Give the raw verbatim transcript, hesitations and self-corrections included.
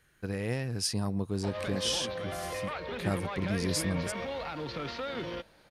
É assim alguma coisa que acho que ficava por dizer se não disse.